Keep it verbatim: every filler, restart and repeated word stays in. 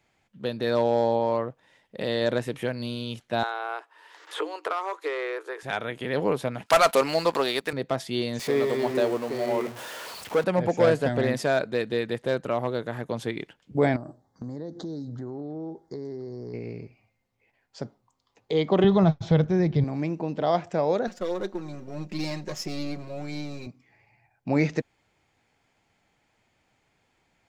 vendedor, eh, recepcionista. Eso es un trabajo que o sea, requiere, o sea, no es para todo el mundo porque hay que tener paciencia, sí, no todo el mundo está de buen humor. Sí. Cuéntame un poco de esta experiencia, de, de, de este trabajo que acabas de conseguir. Bueno, mira que yo eh, o sea, he corrido con la suerte de que no me encontraba hasta ahora, hasta ahora con ningún cliente así muy, muy estresado.